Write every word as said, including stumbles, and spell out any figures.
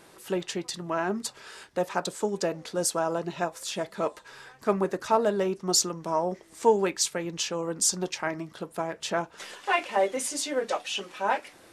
flea treated and wormed. They've had a full dental as well and a health check-up. Come with a collar lead muslin bowl, four weeks free insurance and a training club voucher. Okay, this is your adoption pack.